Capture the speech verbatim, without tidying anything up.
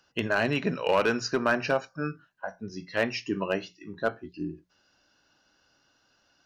In einigen Ordensgemeinschaften hatten sie kein Stimmrecht im Kapitel.